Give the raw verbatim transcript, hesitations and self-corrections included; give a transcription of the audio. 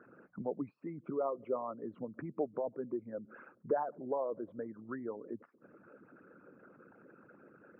And what we see throughout John is when people bump into him, that love is made real. It's